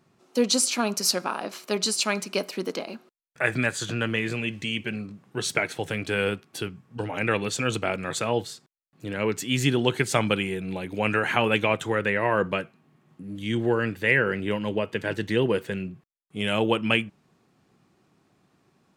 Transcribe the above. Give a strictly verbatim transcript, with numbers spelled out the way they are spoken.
they're just trying to survive. They're just trying to get through the day. I think that's such an amazingly deep and respectful thing to to remind our listeners about and ourselves. You know, it's easy to look at somebody and like wonder how they got to where they are, but you weren't there and you don't know what they've had to deal with and, you know, what might